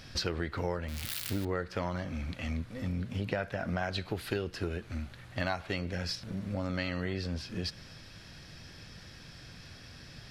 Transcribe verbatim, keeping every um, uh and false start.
So recording, we worked on it, and, and, and he got that magical feel to it, and, and I think that's one of the main reasons is